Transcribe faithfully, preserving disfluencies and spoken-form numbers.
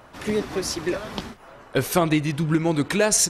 plus être possible. Fin des dédoublements de classe,